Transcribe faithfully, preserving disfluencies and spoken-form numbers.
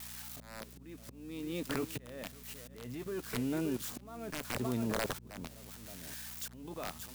어, 우리 국민이 그렇게 내 집을 갖는 소망을 다 가지고 있는 거라고 한다면, 정부가